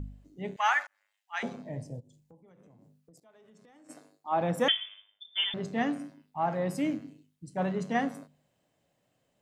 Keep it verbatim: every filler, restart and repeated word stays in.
एक part I S H. Okay बच्चों, इसका resistance R S H, resistance R S C, इसका resistance